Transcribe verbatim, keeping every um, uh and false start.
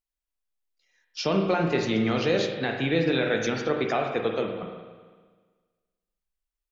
Són plantes llenyoses natives de les regions tropicals de tot el món.